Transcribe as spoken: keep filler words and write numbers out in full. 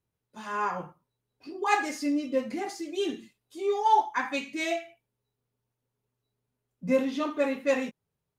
par trois décennies de guerre civile qui ont affecté des régions périphériques.